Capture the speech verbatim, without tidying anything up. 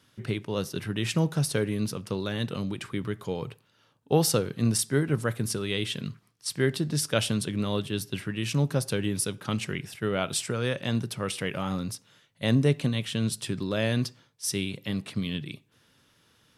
people as the traditional custodians of the land on which we record. Also, in the spirit of reconciliation, Spirited Discussions acknowledges the traditional custodians of country throughout Australia and the Torres Strait Islands, and their connections to land, sea, and community.